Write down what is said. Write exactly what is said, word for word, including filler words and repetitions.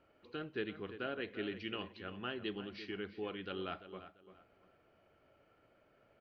Importante ricordare che le ginocchia mai devono uscire fuori dall'acqua.